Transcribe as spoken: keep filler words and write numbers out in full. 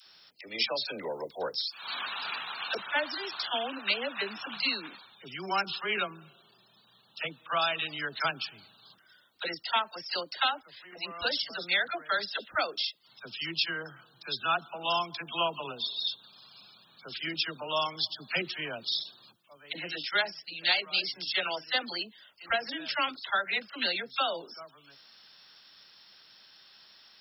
Michelle Sindor reports. The president's tone may have been subdued. If you want freedom, take pride in your country. But his talk was still tough as he pushed his America First approach. The future does not belong to globalists. The future belongs to patriots. In his address to the United Nations General Assembly, President Trump targeted familiar foes.